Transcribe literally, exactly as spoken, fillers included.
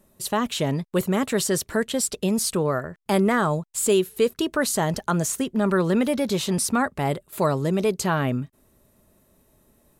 satisfaction with mattresses purchased in-store. And now, save fifty percent on the Sleep Number Limited Edition Smart Bed for a limited time.